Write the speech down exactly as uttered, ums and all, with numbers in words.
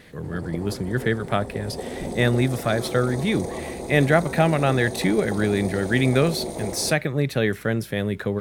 or wherever you listen to your favorite podcast, and leave a five-star review. And drop a comment on there, too. I really enjoy reading those. And secondly, tell your friends, family, coworkers,